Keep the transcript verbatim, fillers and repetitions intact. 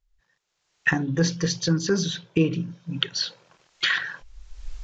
and this distance is eighty meters.